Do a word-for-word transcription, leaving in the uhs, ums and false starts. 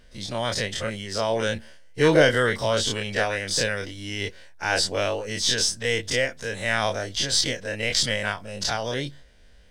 He's nineteen, twenty years old, and he'll go very close to winning Dally M Centre of the Year as well. It's just their depth and how they just get the next man up mentality.